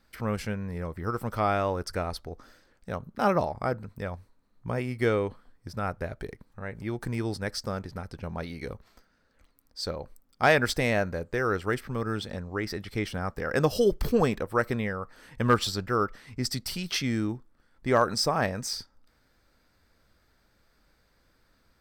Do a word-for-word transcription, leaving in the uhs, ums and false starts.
promotion. You know, if you heard it from Kyle, it's gospel. You know, not at all. I, you know, my ego is not that big. All right, Evel Knievel's next stunt is not to jump my ego. So I understand that there is race promoters and race education out there, and the whole point of Wreckoneer and Merchants of Dirt is to teach you the art and science